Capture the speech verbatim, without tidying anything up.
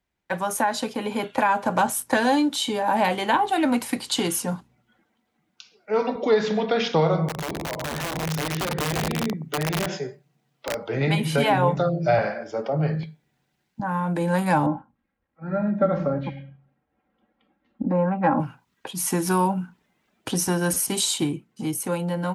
Você acha que ele retrata bastante a realidade ou ele é muito fictício? Eu não conheço muita história, mas sei que é bem, bem assim. É Bem bem, segue fiel. muita. É, exatamente. Ah, bem legal. É interessante. Bem legal. Preciso, preciso assistir. Esse eu ainda não